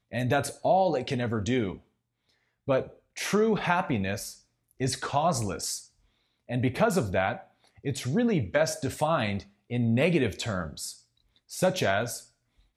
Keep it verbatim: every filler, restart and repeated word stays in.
and that's all it can ever do. But true happiness is causeless, and because of that, it's really best defined in negative terms, such as